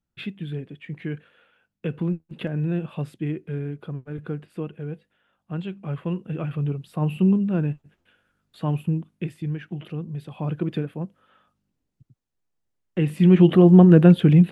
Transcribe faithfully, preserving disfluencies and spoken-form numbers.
Eşit düzeyde. Çünkü Apple'ın kendine has bir e, kamera kalitesi var, evet. Ancak iPhone, e, iPhone diyorum, Samsung'un da hani Samsung S yirmi beş Ultra mesela harika bir telefon. S yirmi beş Ultra almam, neden söyleyeyim?